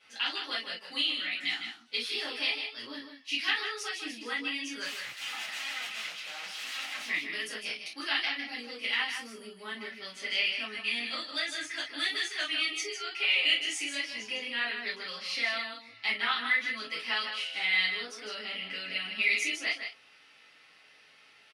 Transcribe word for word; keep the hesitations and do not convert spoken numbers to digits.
I look like a queen right now. Is she okay? Like what? She kind of looks like she's blending into the... But it's okay. We got everybody looking absolutely wonderful today coming in. Oh, Linda's, co- Linda's coming in too, okay? Good to see that she's getting out of her little shell and not merging with the couch. And let's go ahead and go down here. It seems like...